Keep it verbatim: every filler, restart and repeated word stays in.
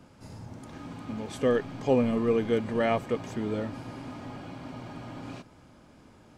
And we'll start pulling a really good draft up through there.